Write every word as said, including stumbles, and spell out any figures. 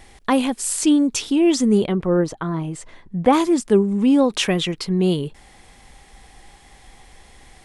I have seen tears in the emperor's eyes. That is the real treasure to me.